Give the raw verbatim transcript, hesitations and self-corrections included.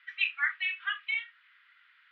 Happy birthday, Pumpkin!